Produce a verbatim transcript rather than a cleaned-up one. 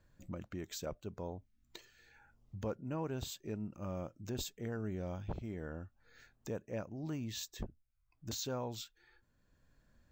might be acceptable. But notice in uh, this area here that at least the cells